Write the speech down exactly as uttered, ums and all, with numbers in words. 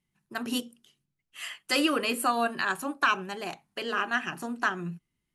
น้ำพริกจะอยู่ในโซนอ่าส้มตำนั่นแหละเป็นร้านอาหารส้มตำ